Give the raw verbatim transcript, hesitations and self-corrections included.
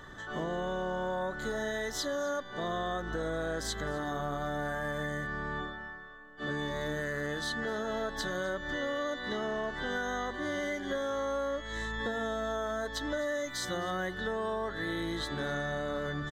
Oh, gaze upon the sky. There's not a blot nor cloud below, but makes thy glories known.